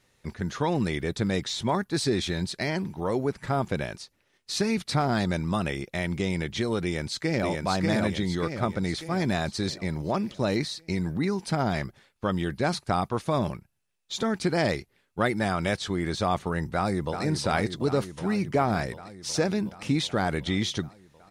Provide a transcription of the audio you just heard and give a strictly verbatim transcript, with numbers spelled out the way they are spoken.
and control needed to make smart decisions and grow with confidence. Save time and money and gain agility and scale and by scale managing your scale company's scale finances scale in one place in real time from your desktop or phone. Start today. Right now, NetSuite is offering valuable, valuable insights valuable, with a free valuable, guide, valuable, seven valuable, key strategies to